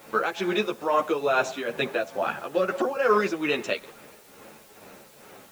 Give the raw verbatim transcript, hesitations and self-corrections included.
Or actually, we did the Bronco last year. I think that's why. But for whatever reason, we didn't take it.